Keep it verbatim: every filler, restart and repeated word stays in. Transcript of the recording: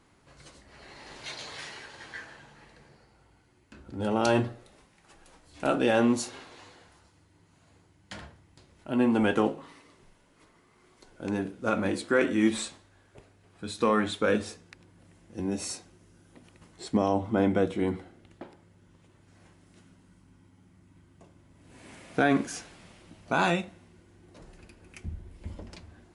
And the line at the ends and in the middle, and that makes great use for storage space in this small main bedroom. Thanks. Bye.